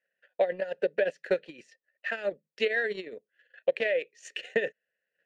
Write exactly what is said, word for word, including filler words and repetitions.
are not the best cookies. How dare you? Okay,